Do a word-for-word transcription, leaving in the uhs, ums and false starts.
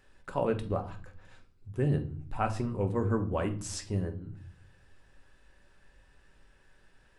call it black, then passing over her white skin.